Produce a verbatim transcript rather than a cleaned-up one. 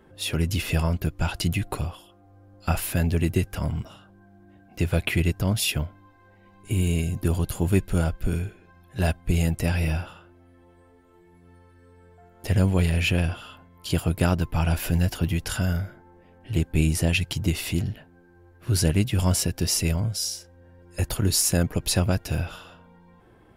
sur les différentes parties du corps afin de les détendre, d'évacuer les tensions et de retrouver peu à peu la paix intérieure. Tel un voyageur qui regarde par la fenêtre du train les paysages qui défilent, vous allez durant cette séance être le simple observateur.